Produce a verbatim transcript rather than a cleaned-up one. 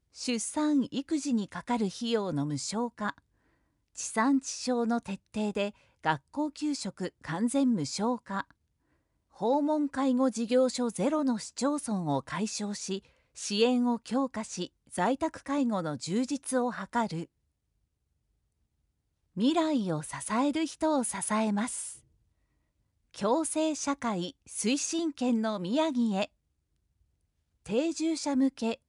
出産・育児にかかる費用の無償化、地産地消の徹底で学校給食完全無償化、訪問介護事業所ゼロの市町村を解消し、支援を強化し、在宅介護の充実を図る。未来を支える人を支えます。共生社会推進県の宮城へ。定住者向け